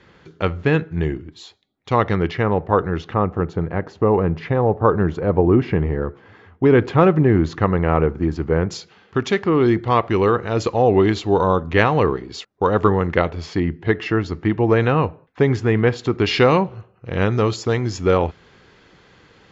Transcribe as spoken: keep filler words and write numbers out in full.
Event news. Talking the Channel Partners Conference and Expo and Channel Partners Evolution here. We had a ton of news coming out of these events. Particularly popular, as always, were our galleries, where everyone got to see pictures of people they know, things they missed at the show, and those things they'll